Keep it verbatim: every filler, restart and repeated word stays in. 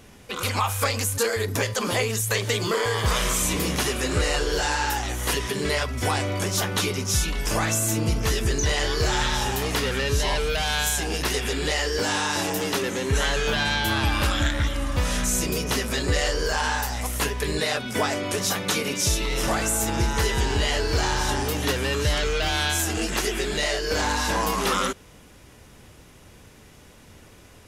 Get my fingers dirty, bet them haters think they murder. See me living that life, flipping that white, bitch, I get it cheap price. See me living that life, see me living that life, see me living that life, see me living that life, see me living that life, flipping that white, bitch, I get it cheap price. See me living that life, see me living that life, see me living that life.